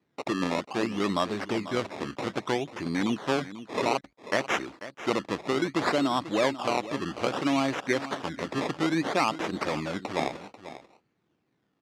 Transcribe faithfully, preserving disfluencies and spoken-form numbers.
To not pay your mother's day gift from typical to meaningful? Shop Etsy. Get up to thirty percent off well-crafted and personalized gifts from participating shops until May twelfth.